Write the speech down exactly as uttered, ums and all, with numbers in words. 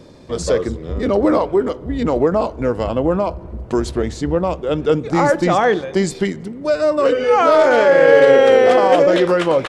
A second, yeah. you know, we're not, we're not, you know, we're not Nirvana, we're not Bruce Springsteen, we're not, and and these, these, these people. Well, I, hey. Oh, thank you very much.